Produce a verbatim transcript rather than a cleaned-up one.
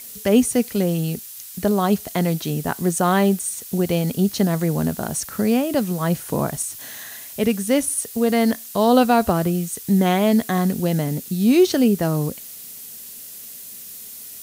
basically the life energy that resides within each and every one of us, creative life force. It exists within all of our bodies, men and women. Usually though,